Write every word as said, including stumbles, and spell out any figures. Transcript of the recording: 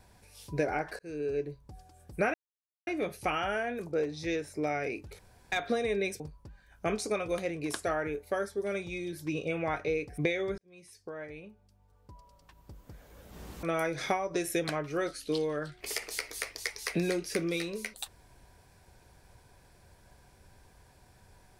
that I could not even find, but just like I have plenty of NYX. I'm just gonna go ahead and get started. First, we're gonna use the N Y X Bear With Me spray. Now, I hauled this in my drugstore, new to me.